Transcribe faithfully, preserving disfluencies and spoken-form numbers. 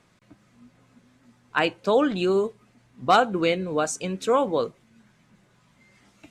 I told you Baldwin was in trouble.